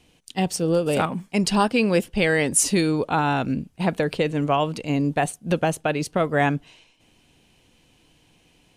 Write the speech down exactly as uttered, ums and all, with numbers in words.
Absolutely. So. And talking with parents who um, have their kids involved in best the Best Buddies program,